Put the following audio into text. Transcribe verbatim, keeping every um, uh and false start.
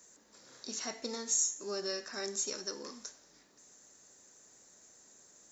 If happiness were the currency of the world.